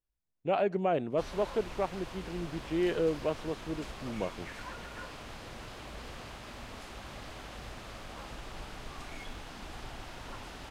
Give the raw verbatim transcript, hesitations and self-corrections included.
Na, allgemein, was, was könnte ich machen mit niedrigem Budget? Äh, was, was würdest du machen?